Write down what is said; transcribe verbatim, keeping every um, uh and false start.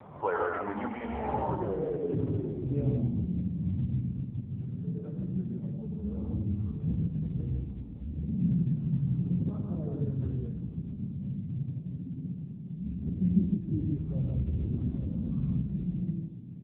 Player, when you